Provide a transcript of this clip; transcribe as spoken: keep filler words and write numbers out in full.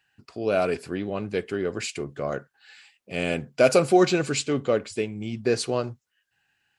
pull out a three one victory over Stuttgart. And that's unfortunate for Stuttgart because they need this one.